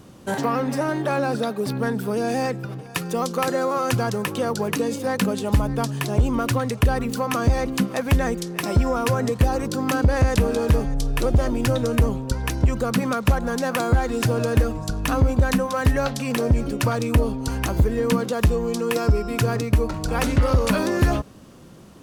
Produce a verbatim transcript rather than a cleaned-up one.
Pounds and dollars I go spend for your head. Talk all they want, I don't care what they say, cause your matter. Now him I con the carry for my head every night. Now you I want to carry to my bed, oh no no. Don't tell me no no no. You can be my partner, never ride it solo though. And we got no one lucky, no need to party, whoa. I'm feeling what you're doing, oh yeah baby, gotta go, gotta go.